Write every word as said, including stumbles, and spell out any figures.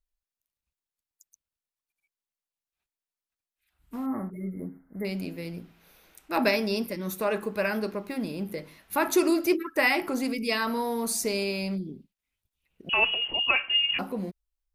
Ah, vedi, vedi, vedi. Vabbè, niente, non sto recuperando proprio niente. Faccio l'ultima a te, così vediamo se... Ah, comunque.